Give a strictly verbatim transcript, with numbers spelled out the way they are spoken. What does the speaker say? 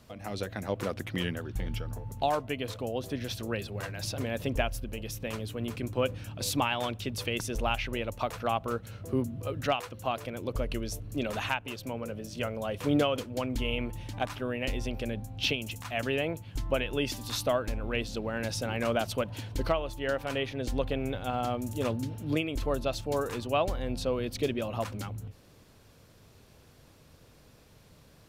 And how's that kind of helping out the community and everything in general? Our biggest goal is to just to raise awareness. I mean, I think that's the biggest thing, is when you can put a smile on kids' faces. Last year we had a puck dropper who dropped the puck and it looked like it was, you know, the happiest moment of his young life. We know that one game at the arena isn't going to change everything, but at least it's a start and it raises awareness. And I know that's what the Carlos Vieira Foundation is looking, um, you know, leaning towards us for as well. And so it's good to be able to help them out.